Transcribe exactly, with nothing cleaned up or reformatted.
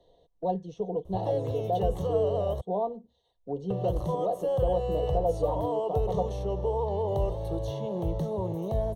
والدي شغله اتنقل لبلد أسوان، ودي كانت في الوقت دوت بلد يعني تعتبر